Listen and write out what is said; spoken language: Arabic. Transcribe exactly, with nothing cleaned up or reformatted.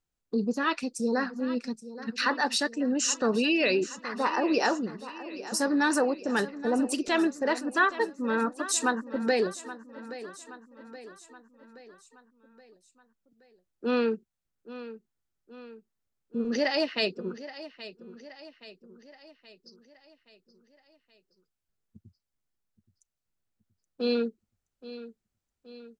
البتاعة كانت يا لهوي، كانت كانت حادقة بشكل مش طبيعي، حادقة قوي قوي، بسبب ان انا زودت ملح. فلما تيجي تعمل الفراخ بتاعتك ما تحطش ملح، خد بالك. امم من غير اي حاجة، من غير اي حاجة، من غير اي حاجة، من غير اي حاجة، من غير اي حاجة، من غير اي حاجة. امم